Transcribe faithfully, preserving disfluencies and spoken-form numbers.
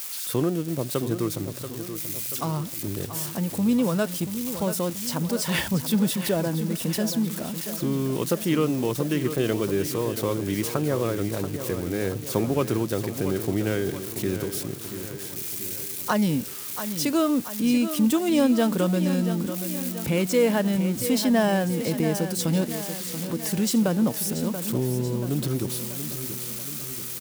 저는 요즘 밤잠 제대로 잡니다. 아, 네. 아니 고민이 워낙 깊어서 잠도 잘 못 주무실 줄 알았는데 괜찮습니까? 그 어차피 이런 뭐 선대 개편 이런 거에 대해서 저하고 미리 상의하거나 이런 게 아니기 때문에 정보가 들어오지 않기 때문에 고민할 기회도 없습니다. 아니. 아니, 지금 이 김종인 위원장 그러면은 배제하는 쇄신안에 대해서도 전혀 뭐 들으신 바는 없어요? 저는 들은 게 없어요.